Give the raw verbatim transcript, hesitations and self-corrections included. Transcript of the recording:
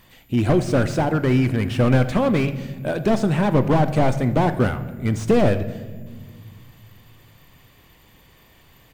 He hosts our Saturday evening show. Now, Tommy uh, doesn't have a broadcasting background. Instead,